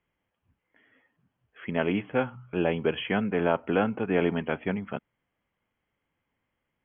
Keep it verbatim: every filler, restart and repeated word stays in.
Finaliza la inversión de la planta de alimentación infantil.